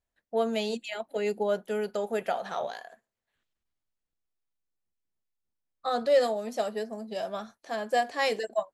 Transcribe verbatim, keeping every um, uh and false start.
我每一年回国就是都会找他玩。嗯，对的，我们小学同学嘛，他在他也在广。